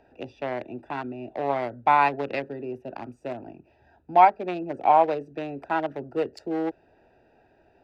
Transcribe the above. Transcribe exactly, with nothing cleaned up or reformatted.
and share and comment or buy whatever it is that I'm selling. Marketing has always been kind of a good tool